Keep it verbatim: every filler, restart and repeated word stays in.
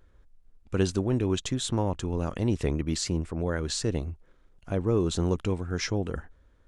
But as the window was too small to allow anything to be seen from where I was sitting, I rose and looked over her shoulder.